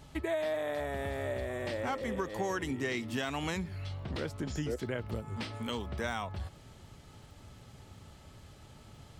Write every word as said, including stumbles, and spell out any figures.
Day! Happy recording day, gentlemen. Rest in peace to that brother. No doubt.